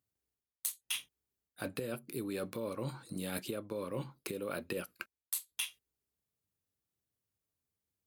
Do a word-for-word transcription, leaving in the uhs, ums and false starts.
Adek i wi aboro nyar ki aboro kelo adek.